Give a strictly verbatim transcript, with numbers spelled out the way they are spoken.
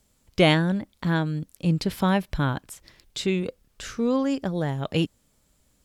down um, into five parts to truly allow each